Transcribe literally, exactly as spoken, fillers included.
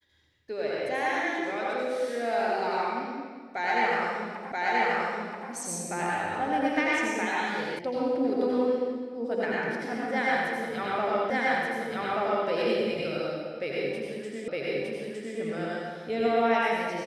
对，咱主要就是狼、白狼、白狼、大型白狼，但那个大型白狼也东部、东部和南部是看不见的，基本要到见，基本要到北里那个北部自治区、北部自治区什么 Yellowknife 那些。